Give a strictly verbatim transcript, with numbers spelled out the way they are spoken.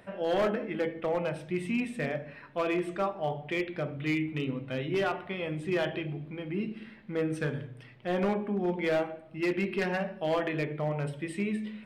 Odd electron species है और इसका ऑक्टेट कंप्लीट नहीं होता है। ये आपके एनसीईआरटी बुक में भी मेंशन है। एन ओ टू हो गया, ये भी क्या है, ऑड इलेक्ट्रॉन स्पीसीज।